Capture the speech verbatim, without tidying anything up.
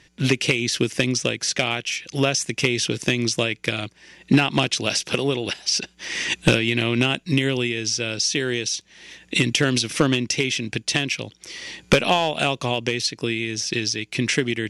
the case with things like Scotch, less the case with things like, uh, not much less, but a little less. Uh, you know, not nearly as uh, serious in terms of fermentation potential. But all alcohol basically is, is a contributor